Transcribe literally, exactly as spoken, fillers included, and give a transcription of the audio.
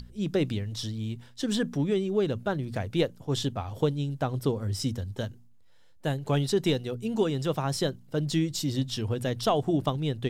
易被别人质疑是不是不愿意为了伴侣改变，或是把婚姻当作儿戏等等。但关于这点，有英国研究发现，分居其实只会在照护方面对